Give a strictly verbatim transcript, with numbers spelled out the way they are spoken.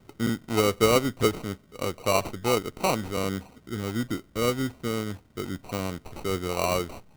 well, so every person across the board, the time zones, you know, these are everything that you're trying to figure out